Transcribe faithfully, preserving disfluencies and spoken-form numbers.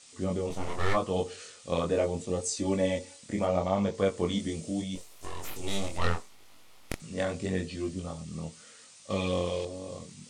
Prima abbiamo parlato uh, della consolazione prima alla mamma e poi a Polibio, in cui comunque neanche nel giro di un anno. Uh,